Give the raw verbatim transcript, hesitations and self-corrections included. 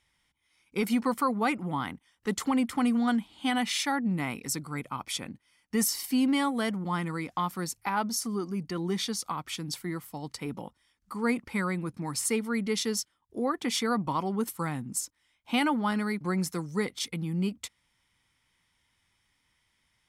If you prefer white wine, the twenty twenty-one Hannah Chardonnay is a great option. This female-led winery offers absolutely delicious options for your fall table. Great pairing with more savory dishes or to share a bottle with friends. Hannah Winery brings the rich and unique